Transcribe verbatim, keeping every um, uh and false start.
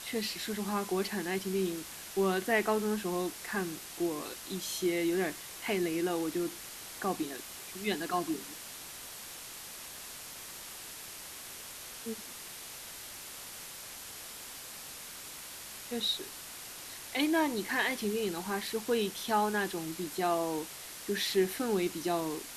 确实，说实话，国产的爱情电影，我在高中的时候看过一些，有点太雷了，我就告别，永远的告别。嗯，确实。哎，那你看爱情电影的话，是会挑那种比较，就是氛围比较